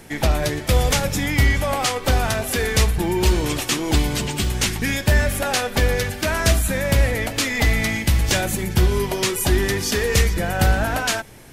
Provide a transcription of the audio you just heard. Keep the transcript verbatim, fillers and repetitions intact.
E vai tomar de volta seu posto, e dessa vez pra sempre. Já sinto você chegar.